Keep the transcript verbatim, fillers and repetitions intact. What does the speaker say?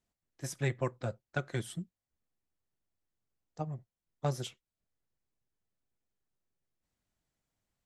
DisplayPort'ta takıyorsun. Tamam. Hazır.